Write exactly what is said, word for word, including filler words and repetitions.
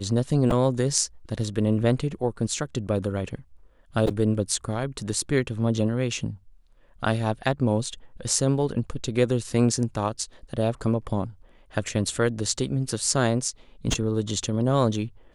is nothing in all this that has been invented or constructed by the writer. I have been but scribe to the spirit of my generation. I have at most assembled and put together things and thoughts that I have come upon, have transferred the statements of science into religious terminology,